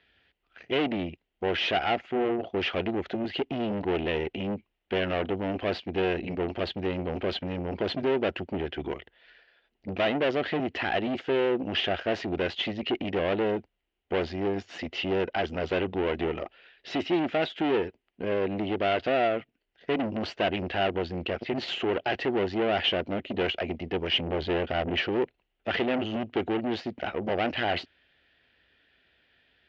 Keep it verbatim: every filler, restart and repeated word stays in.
خیلی با شعف و خوشحالی گفته بود که این گله، این برناردو به اون پاس میده، این به اون پاس میده، این به اون پاس میده، این به اون پاس میده و توپ میره تو گل. و این بازم خیلی تعریف مشخصی بود از چیزی که ایدئال بازی سیتی از نظر گواردیولا. سیتی این فصل توی لیگ برتر خیلی مستقیم تر بازی میکرد، خیلی سرعت بازی وحشتناکی داشت اگه دیده باشین بازی قبلیشو، و خیلی هم زود به گل میرسید، واقعا ترس